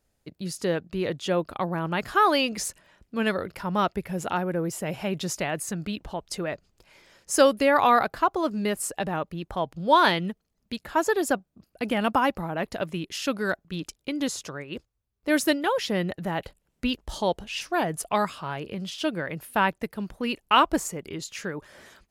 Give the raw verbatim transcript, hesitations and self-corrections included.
it used to be a joke around my colleagues whenever it would come up because I would always say, hey, just add some beet pulp to it. So there are a couple of myths about beet pulp. One, because it is, a again, a byproduct of the sugar beet industry, there's the notion that beet pulp shreds are high in sugar. In fact, the complete opposite is true.